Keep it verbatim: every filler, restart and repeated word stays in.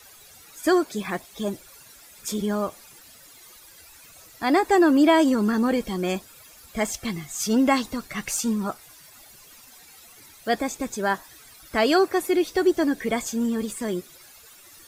早期発見、治療。あなたの未来を守るため、確かな信頼と確信を。私たちは多様化する人々の暮らしに寄り添い、